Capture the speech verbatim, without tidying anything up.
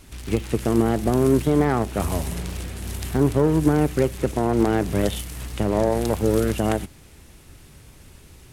just fickle my bones in alcohol, and fold my brick upon my breast till all the whores I've